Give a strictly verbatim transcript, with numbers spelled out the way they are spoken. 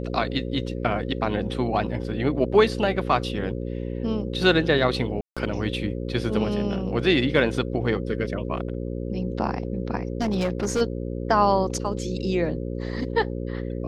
啊、呃、一一呃一般人出玩这样子，因为我不会是那个发起人，嗯，就是人家邀请我可能会去，就是这么简单。嗯、我自己一个人是不会有这个想法的。明白明白，那你也不是到超级艺人。